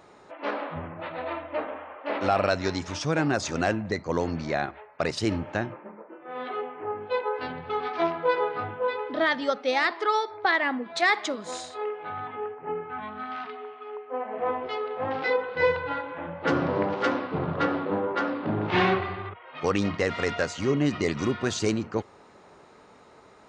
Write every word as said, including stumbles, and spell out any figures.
La Radiodifusora Nacional de Colombia presenta Radioteatro para muchachos. Por interpretaciones del grupo escénico